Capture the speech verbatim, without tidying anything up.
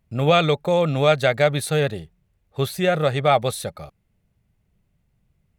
ନୂଆ ଲୋକ ଓ ନୂଆ ଜାଗା ବିଷୟରେ, ହୁସିଆର୍ ରହିବା ଆବଶ୍ୟକ ।